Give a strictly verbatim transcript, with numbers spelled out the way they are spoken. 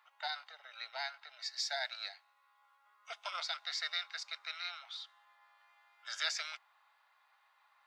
importante, relevante, necesaria, pues por los antecedentes que tenemos. Desde hace mucho